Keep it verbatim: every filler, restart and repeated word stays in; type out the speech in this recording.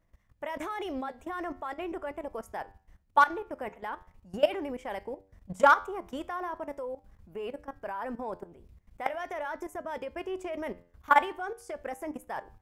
ప్రధాని మధ్యాహ్నం పన్నెండు గంటలకు వస్తారు. పన్నెండు గంటల ఏడు నిమిషాలకు జాతీయ గీతాలాపనతో వేడుక ప్రారంభమవుతుంది. తర్వాత రాజ్యసభ డిప్యూటీ చైర్మన్ హరివంశ్ ప్రసంగిస్తారు.